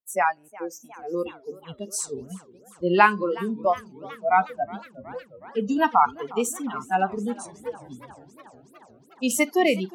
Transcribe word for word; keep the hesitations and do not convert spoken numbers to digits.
iniziali posti tra loro in comunicazione, dell'angolo di un posto perforato da pittura e di una parte destinata alla produzione di vino. Il settore di